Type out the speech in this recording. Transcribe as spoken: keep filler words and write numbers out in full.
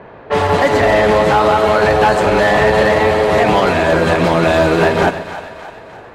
Echemos abajo la estación de tren, demoler, demoler la estación.